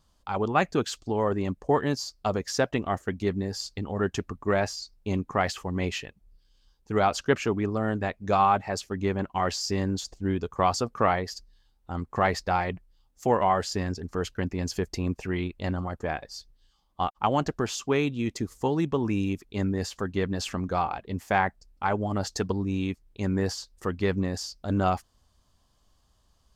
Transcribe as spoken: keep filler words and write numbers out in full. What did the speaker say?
I would like to explore the importance of accepting our forgiveness in order to progress in Christ formation. Throughout Scripture, we learn that God has forgiven our sins through the cross of Christ. Um, Christ died for our sins in First Corinthians fifteen three and amor pax. Uh, I want to persuade you to fully believe in this forgiveness from God. In fact, I want us to believe in this forgiveness enough